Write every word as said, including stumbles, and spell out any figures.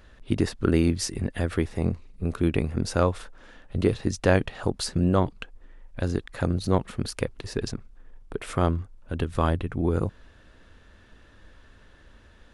He disbelieves in everything, including himself, and yet his doubt helps him not, as it comes not from skepticism, but from a divided will.